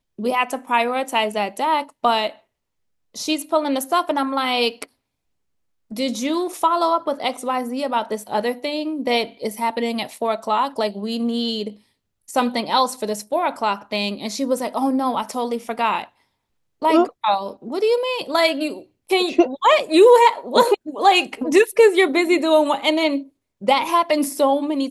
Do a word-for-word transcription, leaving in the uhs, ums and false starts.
we had to prioritize that deck, but she's pulling the stuff and I'm like, did you follow up with X Y Z about this other thing that is happening at four o'clock? Like, we need something else for this four o'clock thing. And she was like, oh no, I totally forgot. Like, Well, girl, what do you mean? Like, you can you, what you have like just because you're busy doing what, and then that happens so many